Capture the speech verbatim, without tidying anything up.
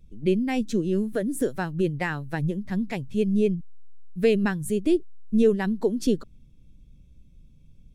đến nay chủ yếu vẫn dựa vào biển đảo và những thắng cảnh thiên nhiên. Về mảng di tích, nhiều lắm cũng chỉ có